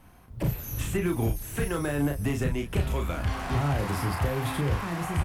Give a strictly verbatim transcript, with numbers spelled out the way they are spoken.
C'est le groupe phénomène des années quatre-vingts. Hi, this is Dave Stewart. Hi, this is